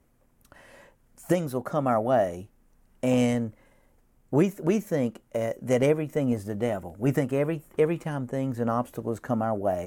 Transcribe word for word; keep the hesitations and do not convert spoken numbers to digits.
things will come our way, and we we think uh, that everything is the devil. We think every every time things and obstacles come our way,